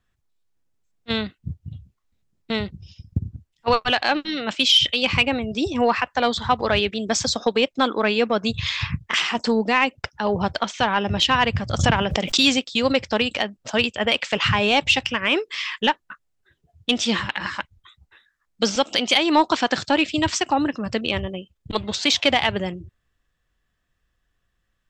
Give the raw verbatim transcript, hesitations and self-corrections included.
مم. مم. هو لا، مفيش اي حاجه من دي. هو حتى لو صحاب قريبين، بس صحوبيتنا القريبه دي هتوجعك او هتاثر على مشاعرك، هتاثر على تركيزك، يومك، طريقه طريقه ادائك في الحياه بشكل عام. لا. انت بالظبط، انت اي موقف هتختاري فيه نفسك عمرك ما هتبقي انانيه. ما تبصيش كده ابدا.